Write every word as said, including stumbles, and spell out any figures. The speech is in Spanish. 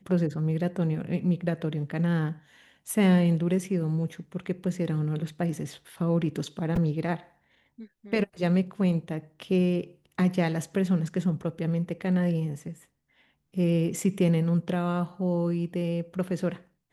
proceso migratorio, eh, migratorio en Canadá se ha endurecido mucho porque pues era uno de los países favoritos para migrar. Pero Ujú. ella me cuenta que allá las personas que son propiamente canadienses eh, sí tienen un trabajo y de profesora.